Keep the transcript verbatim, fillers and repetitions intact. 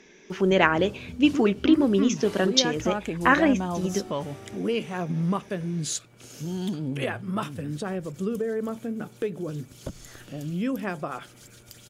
funerale vi fu il primo ministro francese Aristide. We have muffins. Mm. Yeah, muffins. I have a blueberry muffin, a big one, and you have a